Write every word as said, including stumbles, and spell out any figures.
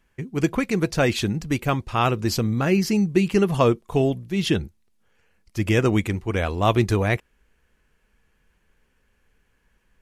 with a quick invitation to become part of this amazing beacon of hope called Vision. Together we can put our love into action